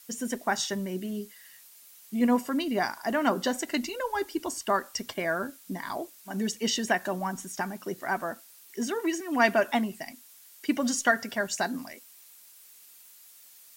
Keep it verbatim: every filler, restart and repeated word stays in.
this is a question maybe, you know, for media. I don't know. Jessica, do you know why people start to care now when there's issues that go on systemically forever? Is there a reason why about anything people just start to care suddenly?